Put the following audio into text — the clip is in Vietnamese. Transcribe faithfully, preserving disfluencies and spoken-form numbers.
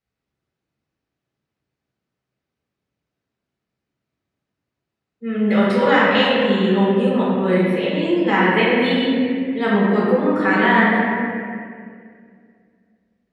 Ừm, ở chỗ làm em thì hầu như mọi người sẽ là Gen Z, là một người cũng khá là